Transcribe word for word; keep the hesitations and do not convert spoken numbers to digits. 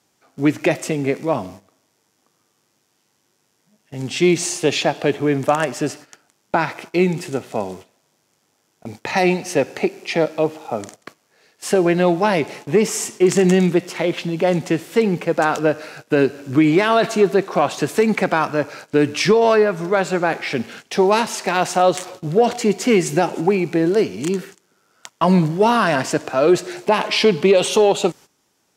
with getting it wrong. And Jesus, the shepherd who invites us back into the fold and paints a picture of hope. So in a way, this is an invitation again to think about the, the reality of the cross, to think about the, the joy of resurrection, to ask ourselves what it is that we believe and why, I suppose, that should be a source of